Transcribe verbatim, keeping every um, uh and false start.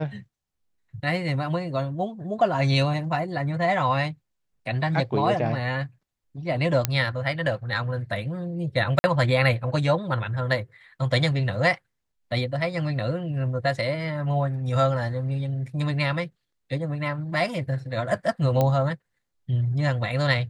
Đấy thì mà mới gọi là muốn muốn có lợi nhiều thì không phải là như thế rồi, cạnh tranh giật Ác quỷ mối vậy lên trời. mà. Với lại nếu được nha, tôi thấy nếu được nè, ông lên tuyển, chờ ông có một thời gian này, ông có vốn mạnh mạnh hơn đi, ông tuyển nhân viên nữ ấy. Tại vì tôi thấy nhân viên nữ người ta sẽ mua nhiều hơn là nhân viên nhân, nhân viên nam ấy. Kiểu nhân viên nam bán thì tôi sẽ gọi là ít ít người mua hơn ấy. Ừ, như thằng bạn tôi này,